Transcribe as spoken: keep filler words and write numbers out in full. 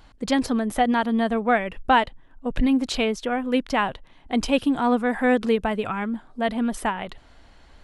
The gentleman said not another word, but, opening the chaise door, leaped out, and taking Oliver hurriedly by the arm, led him aside.